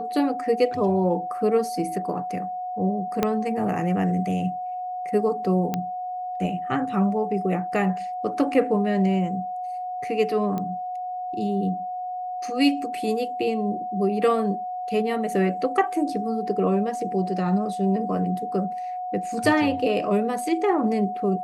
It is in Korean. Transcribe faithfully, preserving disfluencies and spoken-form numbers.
어쩌면 그게 그죠. 더 그럴 수 있을 것 같아요. 오, 그런 생각을 안 해봤는데, 그것도, 네, 한 방법이고, 약간, 어떻게 보면은, 그게 좀, 이, 부익부, 빈익빈, 뭐 이런 개념에서 왜 똑같은 기본소득을 얼마씩 모두 나눠주는 거는 조금, 그죠. 부자에게 얼마 쓸데없는 돈,